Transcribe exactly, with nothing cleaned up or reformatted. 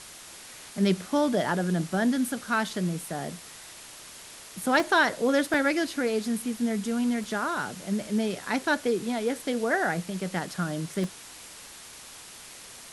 And they pulled it out of an abundance of caution, they said. So I thought, well, there's my regulatory agencies, and they're doing their job. And, and they, I thought they, yeah, yes, they were, I think, at that time. They